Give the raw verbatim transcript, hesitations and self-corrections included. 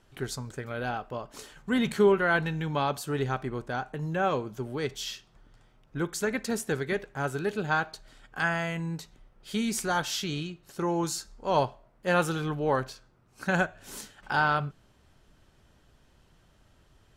or something like that. But really cool, they're adding new mobs, really happy about that. And now the witch looks like a testificate, has a little hat, and he slash she throws, oh, it has a little wart. um